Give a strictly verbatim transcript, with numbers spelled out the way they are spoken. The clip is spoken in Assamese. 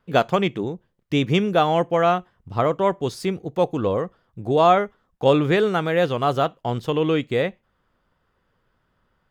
গাঁথনিটো তিভিম গাঁৱৰ পৰা ভাৰতৰ পশ্চিম উপকূলৰ গোৱাৰ কলভেল নামেৰে জনাজাত অঞ্চললৈকে